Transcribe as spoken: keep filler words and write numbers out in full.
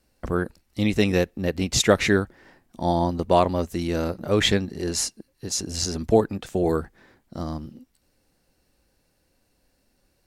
Anything that, that needs structure on the bottom of the uh, ocean is, is this is important for um,